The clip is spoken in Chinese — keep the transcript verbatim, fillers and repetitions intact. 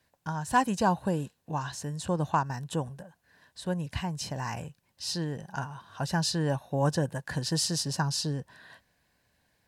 啊，撒迪教会哇，神说的话蛮重的，说你看起来是啊，好像是活着的，可是事实上是